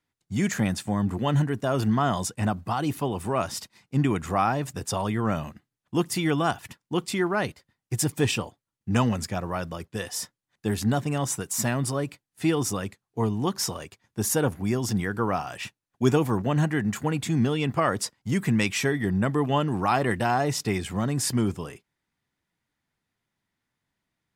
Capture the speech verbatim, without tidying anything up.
You transformed one hundred thousand miles and a body full of rust into a drive that's all your own. Look to your left. Look to your right. It's official. No one's got a ride like this. There's nothing else that sounds like, feels like, or looks like the set of wheels in your garage. With over one hundred twenty-two million parts, you can make sure your number one ride or die stays running smoothly.